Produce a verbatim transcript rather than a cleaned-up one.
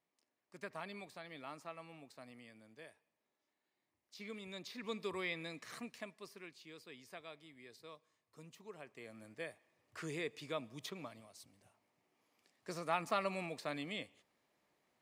그때 담임 목사님이 란살로몬 목사님이었는데 지금 있는 칠 번 도로에 있는 큰 캠퍼스를 지어서 이사 가기 위해서 건축을 할 때였는데 그 해 비가 무척 많이 왔습니다. 그래서 란살로몬 목사님이